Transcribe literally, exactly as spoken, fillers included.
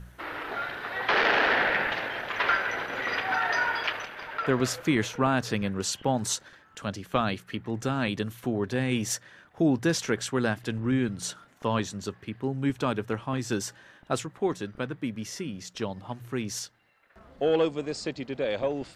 There was fierce rioting in response. twenty-five people died in four days. Whole districts were left in ruins. Thousands of people moved out of their houses, as reported by the B B C's John Humphreys. All over this city today, whole